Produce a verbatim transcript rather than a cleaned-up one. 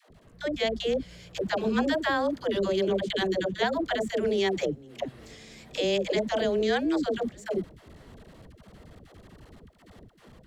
ya que estamos mandatados por el Gobierno Regional de los Lagos para hacer unidad técnica. Eh, en esta reunión nosotros presentamos